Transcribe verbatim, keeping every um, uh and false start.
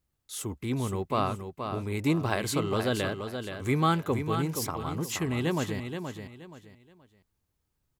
सुटी मनोवपाक उमेदीन भायर सरलों जाल्यार विमान कंपनीन सामानूच शेणयलें म्हाजें.